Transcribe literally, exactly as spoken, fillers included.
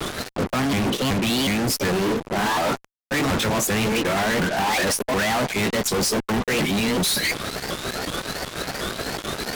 Funding can be used to uh, pretty much almost any regard. Uh, as the allocated, it's also great use.